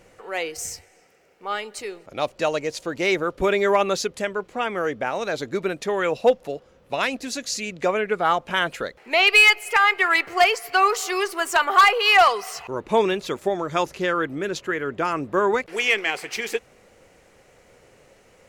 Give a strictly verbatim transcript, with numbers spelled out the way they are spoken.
Race. Mine too. Enough delegates for Gaver, putting her on the September primary ballot as a gubernatorial hopeful vying to succeed Governor Deval Patrick. Maybe it's time to replace those shoes with some high heels. Her opponents are former health care administrator Don Berwick. We in Massachusetts